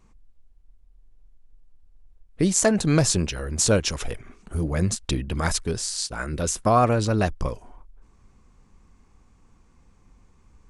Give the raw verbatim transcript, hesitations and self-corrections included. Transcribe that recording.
He sent a messenger in search of him, who went to Damascus and as far as Aleppo.